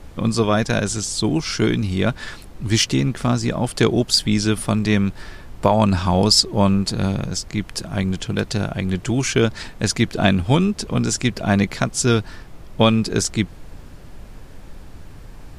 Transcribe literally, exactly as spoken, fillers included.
und so weiter. Es ist so schön hier. Wir stehen quasi auf der Obstwiese von dem Bauernhaus und äh, es gibt eigene Toilette, eigene Dusche, es gibt einen Hund und es gibt eine Katze und es gibt